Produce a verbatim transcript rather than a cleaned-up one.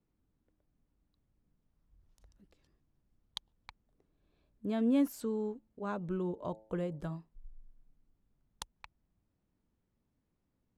Nyam nyɛ su wa blo oklo edo